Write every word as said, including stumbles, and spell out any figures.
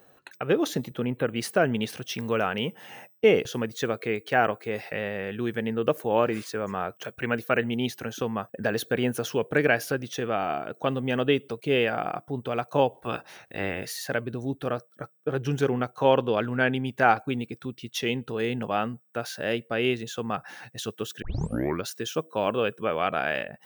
Avevo sentito un'intervista al ministro Cingolani e insomma diceva che è chiaro che eh, lui venendo da fuori diceva ma cioè, prima di fare il ministro insomma dall'esperienza sua pregressa diceva quando mi hanno detto che a- appunto alla COP eh, si sarebbe dovuto ra- ra- raggiungere un accordo all'unanimità, quindi che tutti i centonovantasei paesi insomma eh, sottoscrivono lo stesso accordo, ho detto beh guarda è